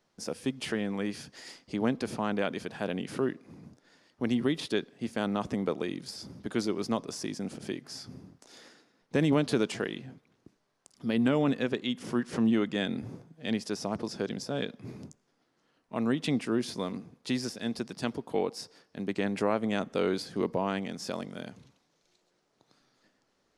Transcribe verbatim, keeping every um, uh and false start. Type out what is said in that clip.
a fig tree and leaf, he went to find out if it had any fruit. When he reached it, he found nothing but leaves, because it was not the season for figs. Then he went to the tree. May no one ever eat fruit from you again. And his disciples heard him say it. On reaching Jerusalem, Jesus entered the temple courts and began driving out those who were buying and selling there.